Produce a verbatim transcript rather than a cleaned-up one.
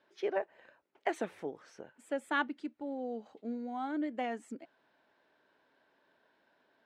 tira essa força. Você sabe que por um ano e dez...